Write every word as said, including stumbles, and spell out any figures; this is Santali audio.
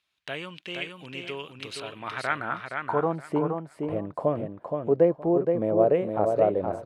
ᱛᱟᱭᱚᱢ ᱛᱮ ᱩᱱᱤ ᱫᱚ ᱫᱚᱥᱟᱨ ᱢᱟᱦᱟᱨᱟᱱᱟ ᱠᱚᱨᱚᱱ ᱥᱤᱝ ᱴᱷᱮᱱ ᱠᱷᱚᱱ ᱩᱫᱚᱭᱯᱩᱨ ᱢᱮᱣᱟᱨᱮ ᱟᱥᱨᱟ ᱞᱮᱱᱟ।